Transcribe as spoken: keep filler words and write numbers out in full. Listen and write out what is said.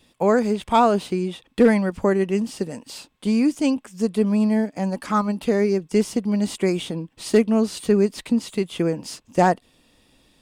or his policies during reported incidents. Do you think the demeanor and the commentary of this administration signals to its constituents that